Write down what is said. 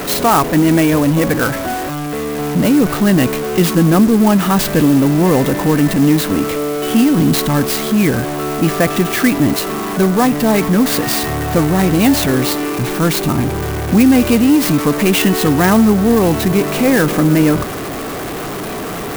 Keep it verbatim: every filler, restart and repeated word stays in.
Stop an M A O inhibitor. Mayo Clinic is the number one hospital in the world according to Newsweek. Healing starts here. Effective treatment, the right diagnosis, the right answers the first time. We make it easy for patients around the world to get care from Mayo Clinic.